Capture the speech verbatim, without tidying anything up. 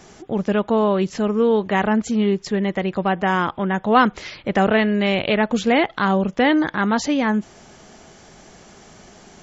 Urteroko hitzordu garrantzitsuenetariko bat da honakoa. Eta horren erakusle, aurten hamasei